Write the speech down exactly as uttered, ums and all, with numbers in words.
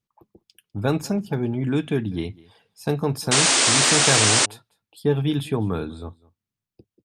vingt-cinq avenue Letellier, cinquante-cinq, huit cent quarante, Thierville-sur-Meuse